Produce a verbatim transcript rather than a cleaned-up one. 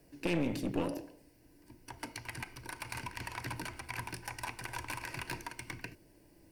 gaming keyboard.